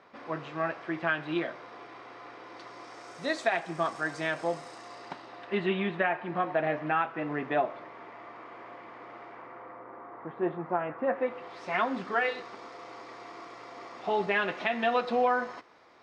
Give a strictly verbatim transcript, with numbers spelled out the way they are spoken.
or just run it three times a year. This vacuum pump, for example, is a used vacuum pump that has not been rebuilt. Precision Scientific, sounds great, pulls down a ten millitor.